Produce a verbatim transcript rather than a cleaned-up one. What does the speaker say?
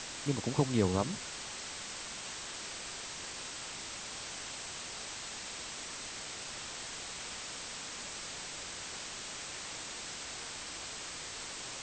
nhưng mà cũng không nhiều lắm.